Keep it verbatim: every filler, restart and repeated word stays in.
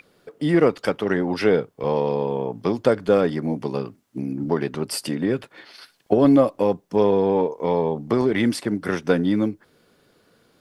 Ирод, который уже э, был тогда, ему было более двадцати лет, он э, по, э, был римским гражданином,